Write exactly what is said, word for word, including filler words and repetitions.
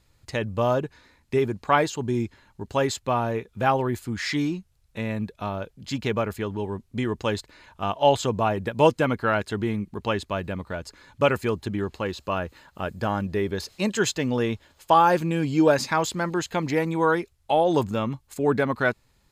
Ted Budd. David Price will be replaced by Valerie Foushee, and uh, G K Butterfield will re- be replaced uh, also by, de- both Democrats are being replaced by Democrats. Butterfield to be replaced by uh, Don Davis. Interestingly, five new U S House members come January, all of them for Democrats.